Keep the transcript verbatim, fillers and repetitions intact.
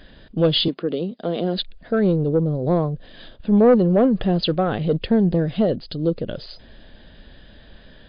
Was she pretty? I asked, hurrying the woman along, for more than one passer-by had turned their heads to look at us.